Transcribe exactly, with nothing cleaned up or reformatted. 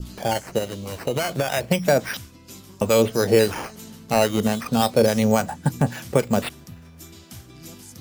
pack seven years. So that, that I think that's well, those were his arguments. Not that anyone put much